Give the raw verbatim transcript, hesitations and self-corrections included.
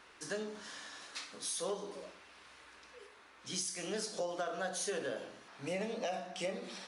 Сіздің сол дискіңіз қолдарына түседі. Менің әпкем